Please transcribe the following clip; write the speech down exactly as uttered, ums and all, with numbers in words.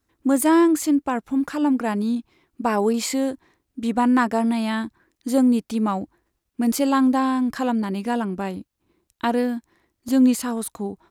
मोजांसिन पारफर्म खालामग्रानि बावैसो बिबान नागारनाया जोंनि टीमआव मोनसे लांदां खालामनानै गालांबाय आरो जोंनि साहसखौ